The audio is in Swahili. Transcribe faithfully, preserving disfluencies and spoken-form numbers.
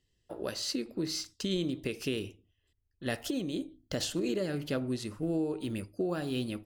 wa siku sitini pekee. Lakini taswira ya uchaguzi huo imekuwa yenye